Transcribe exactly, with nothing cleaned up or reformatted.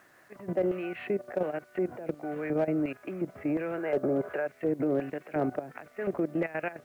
Дальнейшей эскалации торговой войны. Инициированной администрацией Дональда Трампа. Оценку для